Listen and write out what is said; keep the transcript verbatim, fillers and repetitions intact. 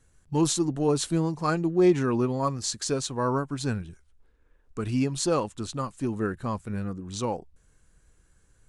Most of the boys feel inclined to wager a little on the success of our representative, but he himself does not feel very confident of the result.